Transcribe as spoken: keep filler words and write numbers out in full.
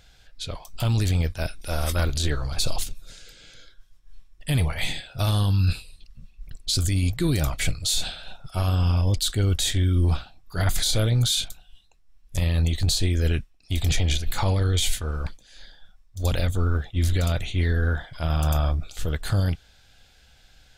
So I'm leaving it that uh, that at zero myself. Anyway, um, so the G U I options. Uh, let's go to graphic settings, and you can see that it you can change the colors for whatever you've got here uh, for the current